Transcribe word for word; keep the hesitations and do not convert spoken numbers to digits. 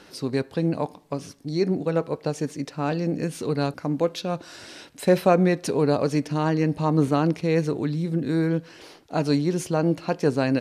So, wir bringen auch aus jedem Urlaub, ob das jetzt Italien ist oder Kambodscha, Pfeffer mit oder aus Italien Parmesankäse, Olivenöl. Also jedes Land hat ja seine